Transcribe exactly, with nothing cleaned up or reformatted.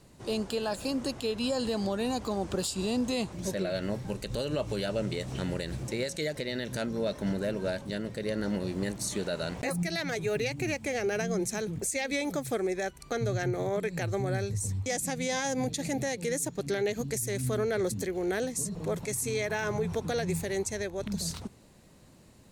en que la gente quería al de Morena como presidente. Se okay. la ganó porque todos lo apoyaban bien a Morena. Sí, es que ya querían el cambio a como de lugar, ya no querían a Movimiento Ciudadano. Es que la mayoría quería que ganara Gonzalo. Sí había inconformidad cuando ganó Ricardo Morales. Ya sabía mucha gente de aquí de Zapotlanejo que se fueron a los tribunales porque sí era muy poca la diferencia de votos.